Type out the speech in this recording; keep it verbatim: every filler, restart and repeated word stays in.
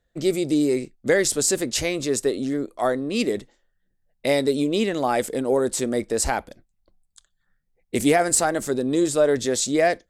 give you the very specific changes that you are needed and that you need in life in order to make this happen. If you haven't signed up for the newsletter just yet,